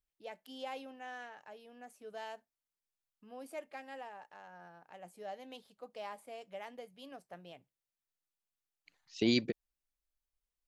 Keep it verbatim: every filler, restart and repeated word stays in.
Y aquí hay una, hay una ciudad muy cercana a la, a, a la Ciudad de México que hace grandes vinos también. Sí,